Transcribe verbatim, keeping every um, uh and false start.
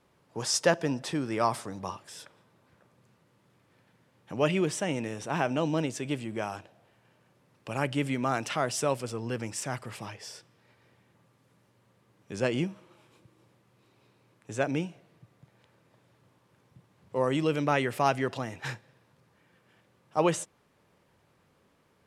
was step into the offering box. And what he was saying is, I have no money to give you, God, but I give you my entire self as a living sacrifice. Is that you? Is that me? Or are you living by your five-year plan? I wish